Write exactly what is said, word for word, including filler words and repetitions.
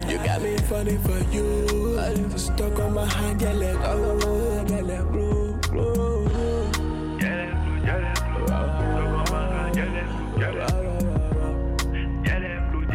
You got me funny for you. I just stuck on my hand, get let go, get let blue, blue. Get it blue, get it blue. Stuck on my hand, get it blue, get it blue.